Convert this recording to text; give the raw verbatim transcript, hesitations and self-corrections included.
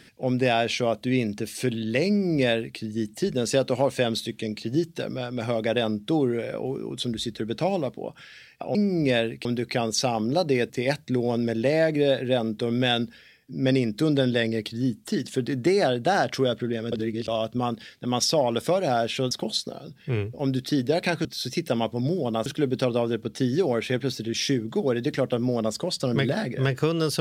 om det är så att du inte förlänger kredittiden. Säg att du har fem stycken krediter med, med höga räntor och, och, som du sitter och betalar på. Om du kan samla det till ett lån med lägre räntor men, men inte under en längre kredittid. För det, det är där tror jag problemet ligger. Att man, när man saluför det här så är kostnaden. Mm. Om du tidigare kanske så tittar man på månad. Du skulle betala av det på tio år så är det plötsligt tjugo år. Det är klart att månadskostnaden är lägre. Men kunden